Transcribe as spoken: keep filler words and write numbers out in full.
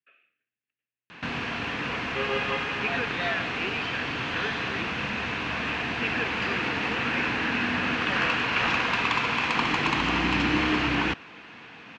He could have any kind of surgery. He could have turned his life.